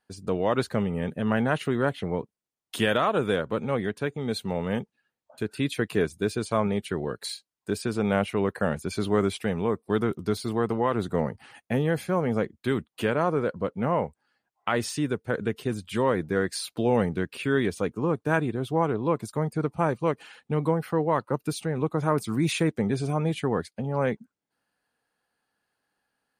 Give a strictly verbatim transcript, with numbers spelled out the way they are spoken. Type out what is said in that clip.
the water's coming in, and my natural reaction, well, get out of there. But no, you're taking this moment to teach her kids, this is how nature works. This is a natural occurrence. This is where the stream, look, where the this is where the water's going. And you're filming like, dude, get out of there. But no, I see the the kids' joy. They're exploring. They're curious. Like, look, Daddy, there's water. Look, it's going through the pipe. Look, you know, going for a walk up the stream. Look at how it's reshaping. This is how nature works. And you're like,